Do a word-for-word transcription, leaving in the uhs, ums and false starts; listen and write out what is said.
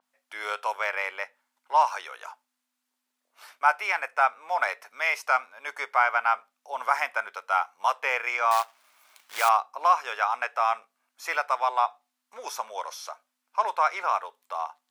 työtovereille lahjoja. Mä tiedän, että monet meistä nykypäivänä on vähentänyt tätä materiaa ja lahjoja annetaan sillä tavalla muussa muodossa. Halutaan ilahduttaa